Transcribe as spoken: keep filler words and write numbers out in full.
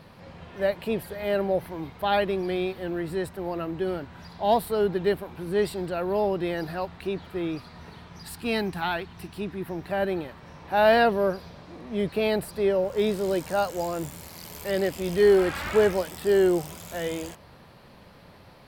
That keeps the animal from fighting me and resisting what I'm doing. Also, the different positions I roll it in help keep the skin tight to keep you from cutting it. However, you can still easily cut one, and if you do, it's equivalent to a